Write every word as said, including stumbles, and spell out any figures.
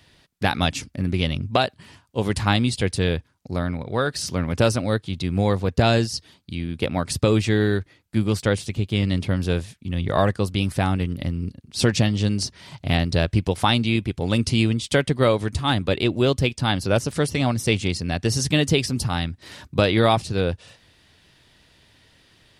that much in the beginning. But over time, you start to learn what works, learn what doesn't work. You do more of what does. You get more exposure. Google starts to kick in in terms of, you know, your articles being found in, in search engines, and uh, people find you, people link to you, and you start to grow over time. But it will take time. So that's the first thing I want to say, Jason, that this is going to take some time, but you're off to the